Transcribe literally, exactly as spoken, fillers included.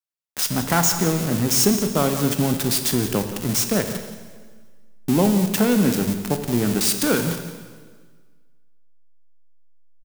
MacAskill and his sympathizers want us to adopt instead. Long-termism, properly understood,